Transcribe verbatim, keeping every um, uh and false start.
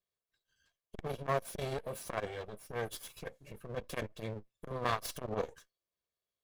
It was my fear of failure that first kept me from attempting the master work.